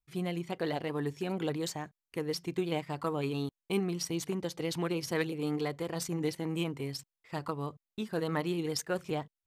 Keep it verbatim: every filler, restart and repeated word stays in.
Finaliza con la Revolución Gloriosa, que destituye a Jacobo y, en mil seiscientos tres muere Isabel I de Inglaterra sin descendientes. Jacobo, hijo de María I de Escocia,